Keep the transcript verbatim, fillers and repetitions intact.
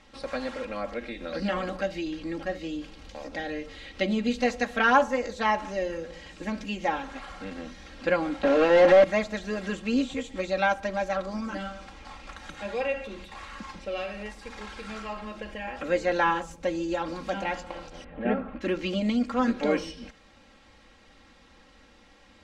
Não é por aqui, não é? Não, nunca vi, nunca vi. Oh. Tenho visto esta frase já de, de antiguidade. Uhum. Pronto. Destas do, dos bichos, veja lá se tem mais alguma. Não. Agora é tudo. Sei lá, ver se ficou aqui mais alguma para trás. Veja lá se tem aí alguma para trás. Não. Previnem enquanto. Depois...